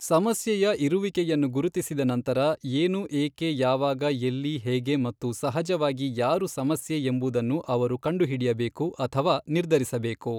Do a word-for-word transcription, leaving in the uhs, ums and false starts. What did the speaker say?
ಸಮಸ್ಯೆಯ ಇರುವಿಕೆಯನ್ನು ಗುರುತಿಸಿದ ನಂತರ, ಏನು ಏಕೆ ಯಾವಾಗ ಎಲ್ಲಿ ಹೇಗೆ ಮತ್ತು ಸಹಜವಾಗಿ ಯಾರು ಸಮಸ್ಯೆ ಎಂಬುದನ್ನು ಅವರು ಕಂಡುಹಿಡಿಯಬೇಕು ಅಥವಾ ನಿರ್ಧರಿಸಬೇಕು.